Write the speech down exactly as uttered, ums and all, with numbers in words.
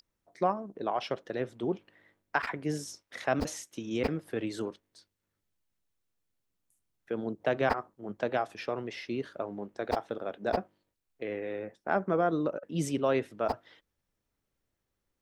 اطلع العشر تلاف دول احجز خمس ايام في ريزورت، في منتجع منتجع في شرم الشيخ او منتجع في الغردقه. إيه، عارف ما بقى ايزي لايف بقى،